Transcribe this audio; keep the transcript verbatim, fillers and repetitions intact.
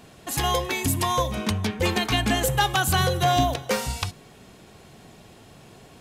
Es lo mismo, dime qué te está pasando.